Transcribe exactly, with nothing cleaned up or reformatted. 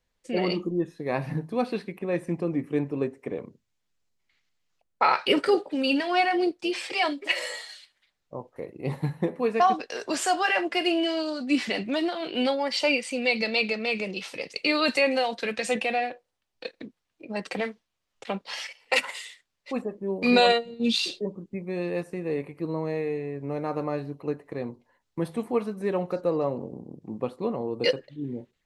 não é onde eu é? queria chegar. Tu achas que aquilo é assim tão diferente do leite creme? Pá, o que eu comi não era muito diferente. Ok. Pois é que. Talvez- o sabor é um bocadinho diferente, mas não, não achei assim mega, mega, mega diferente. Eu até na altura pensei que era eh, leite creme. Pronto. Pois é que eu realmente Mas sempre tive essa ideia, que aquilo não é, não é nada mais do que leite creme. Mas se tu fores a dizer a um catalão de Barcelona ou da Catalunha.